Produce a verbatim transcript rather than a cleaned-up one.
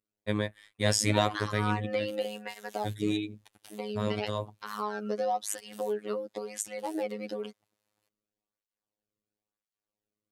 में या सेल मैं आपको कहीं हाँ, नहीं नहीं, नहीं, मैं बताती हूँ। क्योंकि नहीं, हाँ, मैं बताओ? हाँ, मतलब आप सही बोल रहे हो, तो इसलिए ना मैंने भी थोड़ी